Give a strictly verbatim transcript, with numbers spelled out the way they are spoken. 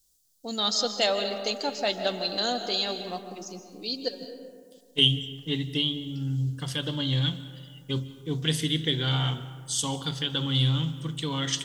O nosso hotel, ele tem café da manhã? Tem alguma coisa incluída? Tem, ele tem café da manhã. Eu, eu preferi pegar só o café da manhã porque eu acho